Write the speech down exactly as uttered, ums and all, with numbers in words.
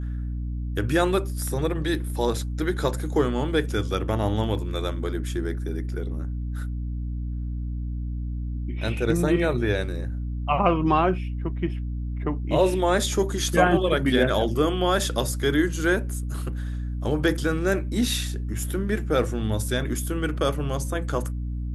Ya bir anda sanırım bir farklı bir katkı koymamı beklediler. Ben anlamadım neden böyle bir şey beklediklerini. Enteresan Şimdi geldi yani. az maaş çok iş çok Az iş maaş çok iş tam direnci olarak yani bile. aldığım maaş asgari ücret ama beklenilen iş üstün bir performans yani üstün bir performanstan kat